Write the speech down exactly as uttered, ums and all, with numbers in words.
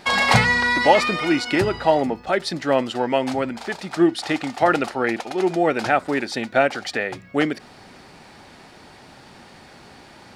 The Boston Police Gaelic column of pipes and drums were among more than fifty groups taking part in the parade, a little more than halfway to Saint Patrick's Day. Weymouth